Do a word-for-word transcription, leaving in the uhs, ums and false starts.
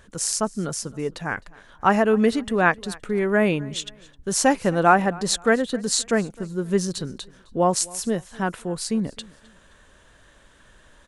the suddenness of the attack, I had omitted to act as prearranged, the second that I had discredited the strength of the visitant, whilst Smith had foreseen it.